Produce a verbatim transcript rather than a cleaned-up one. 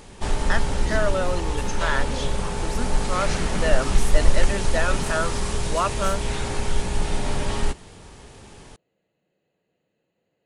After paralleling the tracks, the loop crosses them and enters downtown Wapa